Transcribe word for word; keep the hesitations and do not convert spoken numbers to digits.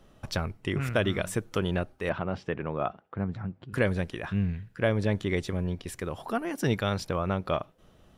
ちゃんっていうふたりがセットになって話してるのが、うん、クライムジャンキークライムジャンキーだ、うん、クライムジャンキーが一番人気ですけど、他のやつに関してはなんか